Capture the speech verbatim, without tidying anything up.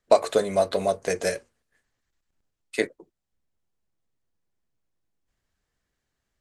パクトにまとまってて、結構、